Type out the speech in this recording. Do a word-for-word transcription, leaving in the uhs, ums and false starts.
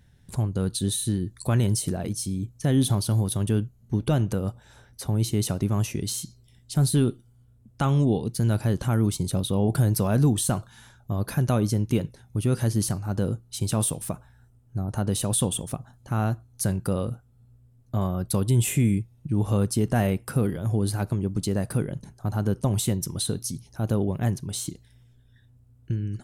不同的知识关联起来，以及在日常生活中就不断的从一些小地方学习。像是当我真的开始踏入行销的时候，我可能走在路上呃，看到一间店，我就会开始想它的行销手法，然后它的销售手法，它整个呃走进去如何接待客人，或者是他根本就不接待客人，然后他的动线怎么设计，他的文案怎么写。嗯，